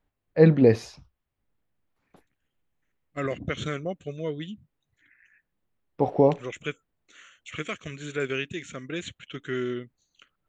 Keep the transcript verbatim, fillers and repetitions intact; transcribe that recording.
Elle blesse. Alors, personnellement, pour moi, oui. Pourquoi? Genre, je, pré- je préfère qu'on me dise la vérité et que ça me blesse plutôt que